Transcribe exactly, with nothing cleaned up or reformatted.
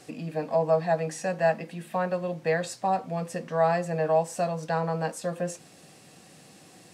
even. Although having said that, if you find a little bare spot once it dries and it all settles down on that surface,